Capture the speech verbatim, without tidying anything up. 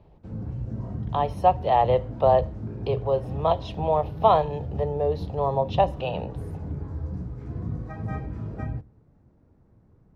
I sucked at it, but it was much more fun than most normal chess games.